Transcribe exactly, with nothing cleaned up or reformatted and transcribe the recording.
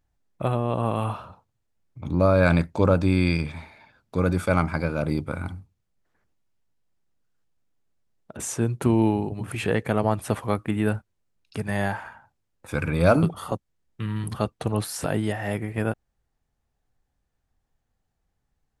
آه. والله يعني الكرة دي الكرة دي فعلا حاجة غريبة يعني. بس انتوا مفيش أي كلام عن صفقات جديدة؟ جناح، في الريال. خط، مم، خط نص، أي حاجة كده.